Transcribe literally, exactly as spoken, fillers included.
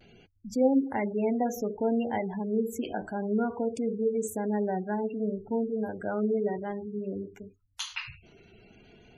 John alienda sokoni Alhamisi akanunua koti zuri sana la rangi nyekundu na gauni la rangi nyeupe.